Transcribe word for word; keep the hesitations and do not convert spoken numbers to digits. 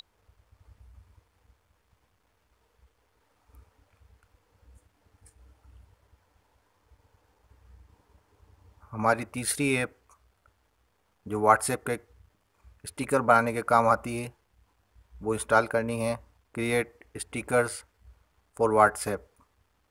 हमारी तीसरी ऐप जो व्हाट्सएप के स्टिकर बनाने के काम आती है वो इंस्टॉल करनी है, क्रिएट स्टिकर्स फॉर व्हाट्सएप।